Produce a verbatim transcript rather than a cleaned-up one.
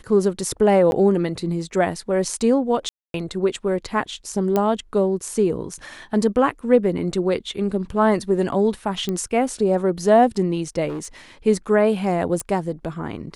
articles of display or ornament in his dress were a steel watch chain to which were attached some large gold seals, and a black ribbon into which, in compliance with an old fashion scarcely ever observed in these days, his grey hair was gathered behind.